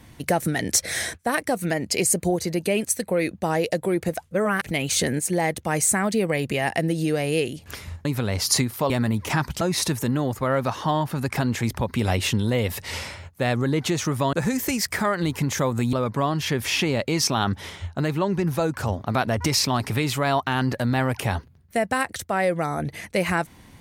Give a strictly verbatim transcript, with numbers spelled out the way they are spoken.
government. That government is supported against the group by a group of Arab nations led by Saudi Arabia and the U A E. Revalists who follow Yemeni capital, most of the north, where over half of the country's population live. Their religious revival. The Houthis currently control the lower branch of Shia Islam, and they've long been vocal about their dislike of Israel and America. They're backed by Iran. They have